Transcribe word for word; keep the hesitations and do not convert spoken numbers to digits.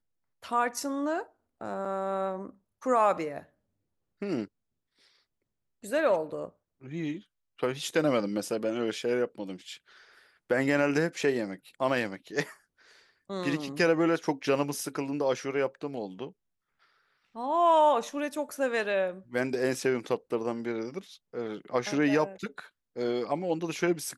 Tarçınlı eee, kurabiye. Hmm, Güzel oldu. iyi. Tabii hiç denemedim mesela, ben öyle şeyler yapmadım hiç. Ben genelde hep şey yemek, ana yemek. Bir iki Hmm. kere böyle çok canımız sıkıldığında aşure yaptığım oldu. Aa, aşure çok severim. Ben de en sevdiğim tatlardan biridir. Ee, aşureyi Evet. yaptık. Ee, ama onda da şöyle bir sıkıntı